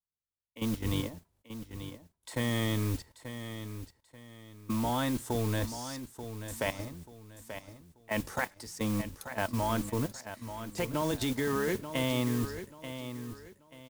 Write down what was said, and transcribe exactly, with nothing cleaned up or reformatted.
engineer, engineer, turned, turned, turned, mindfulness, mindfulness, fan, fan, and practicing and uh, mindfulness, technology guru, and and